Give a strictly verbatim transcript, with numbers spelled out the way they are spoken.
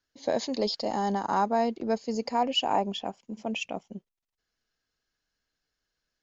veröffentlichte er eine Arbeit über physikalische Eigenschaften von Stoffen.